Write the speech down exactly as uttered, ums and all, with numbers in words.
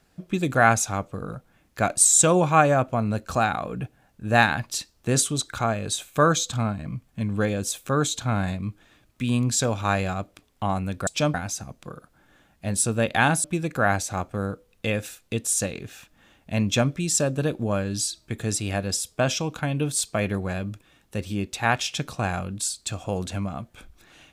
Grumpy the Grasshopper got so high up on the cloud that this was Kaya's first time and Rhea's first time being so high up on the grasshopper. And so they asked Grumpy the Grasshopper if it's safe. And Jumpy said that it was because he had a special kind of spider web that he attached to clouds to hold him up.